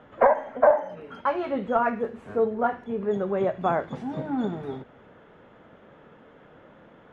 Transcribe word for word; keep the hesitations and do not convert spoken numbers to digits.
I need a dog that's selective in the way it barks. Mm.